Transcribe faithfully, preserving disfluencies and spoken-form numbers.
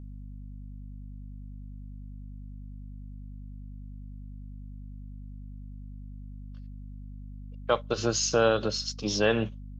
Ich glaube, das ist, äh, das ist die Zen.